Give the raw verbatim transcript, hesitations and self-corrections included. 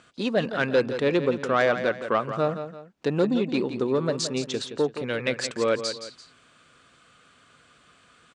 Even under the terrible trial that wrung her, the nobility of the woman's nature spoke in her next words.